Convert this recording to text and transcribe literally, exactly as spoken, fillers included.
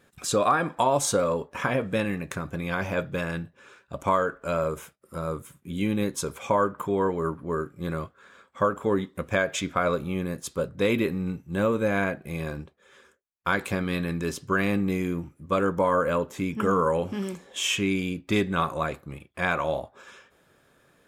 So I'm also, I have been in a company, I have been a part of of units of hardcore, were, were, you know, hardcore Apache pilot units, but they didn't know that. And I come in and this brand new Butterbar L T girl, mm-hmm. she did not like me at all.